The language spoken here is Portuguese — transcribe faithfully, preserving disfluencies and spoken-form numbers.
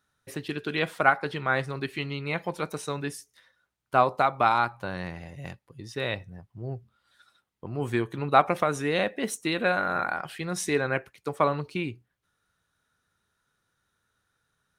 essa diretoria é fraca demais, não define nem a contratação desse tal Tabata. É, pois é, né? Vamos, vamos ver. O que não dá para fazer é besteira financeira, né? Porque estão falando que